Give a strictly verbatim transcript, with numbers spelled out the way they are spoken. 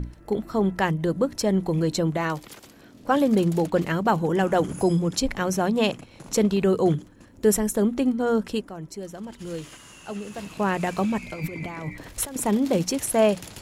cũng không cản được bước chân của người trồng đào. Khoác lên mình bộ quần áo bảo hộ lao động cùng một chiếc áo gió nhẹ, chân đi đôi ủng. Từ sáng sớm tinh mơ khi còn chưa rõ mặt người, ông Nguyễn Văn Khoa đã có mặt ở vườn đào, săm sắn đẩy chiếc xe